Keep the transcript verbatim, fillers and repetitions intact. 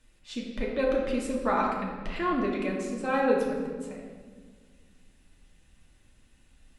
She picked up a piece of rock and pounded against his eyelids with it, saying,